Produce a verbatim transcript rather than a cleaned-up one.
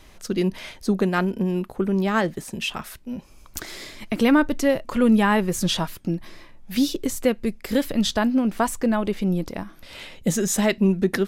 zu den sogenannten Kolonialwissenschaften. Erklär mal bitte Kolonialwissenschaften. Wie ist der Begriff entstanden und was genau definiert er? Es ist halt ein Begriff,